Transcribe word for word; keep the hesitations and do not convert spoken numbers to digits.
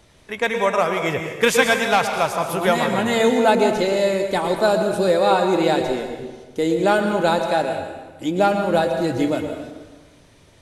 અમેરિકાની બોર્ડર આવી ગઈ છે. કૃષ્ણકાજી લાસ્ટ લાસ્ટ આપ શું કહેવા માંગો? મને એવું લાગે છે કે આવતા દિવસો એવા આવી રહ્યા છે કે ઇંગ્લેન્ડનું રાજકારણ, ઇંગ્લેન્ડનું રાજકીય જીવન